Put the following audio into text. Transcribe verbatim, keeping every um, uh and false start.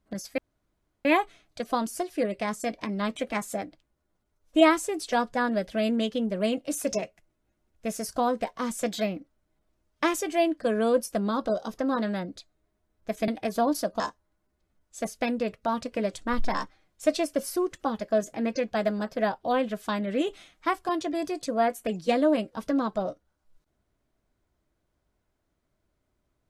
atmosphere to form sulfuric acid and nitric acid. The acids drop down with rain, making the rain acidic. This is called the acid rain. Acid rain corrodes the marble of the monument. The phenomenon is also called suspended particulate matter, such as the soot particles emitted by the Mathura oil refinery, have contributed towards the yellowing of the marble.